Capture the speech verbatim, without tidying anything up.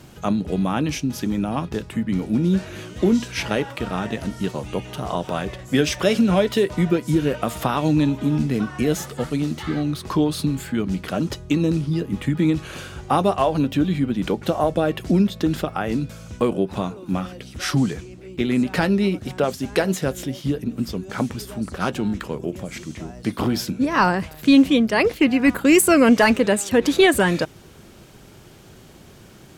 am Romanischen Seminar der Tübinger Uni und schreibt gerade an ihrer Doktorarbeit. Wir sprechen heute über ihre Erfahrungen in den Erstorientierungskursen für MigrantInnen hier in Tübingen, aber auch natürlich über die Doktorarbeit und den Verein Europa macht Schule. Eleni Kandi, ich darf Sie ganz herzlich hier in unserem Campusfunk Radio Mikro-Europa Studio begrüßen. Ja, vielen, vielen Dank für die Begrüßung und danke, dass ich heute hier sein darf.